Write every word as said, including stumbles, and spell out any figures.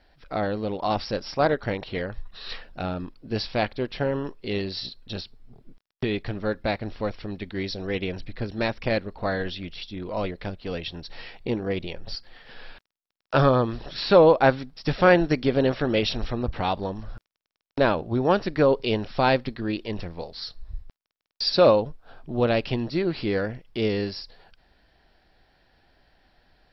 our little offset slider crank here, um, this factor term is just to convert back and forth from degrees and radians, because MathCAD requires you to do all your calculations in radians. Um, so I've defined the given information from the problem. Now we want to go in five degree intervals. So what I can do here is